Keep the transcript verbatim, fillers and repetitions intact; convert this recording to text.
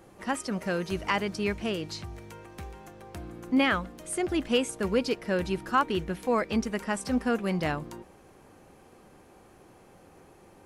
custom code you've added to your page. Now, simply paste the widget code you've copied before into the custom code window.